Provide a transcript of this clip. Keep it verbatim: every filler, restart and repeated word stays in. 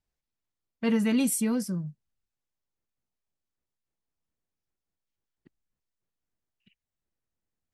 pero es delicioso.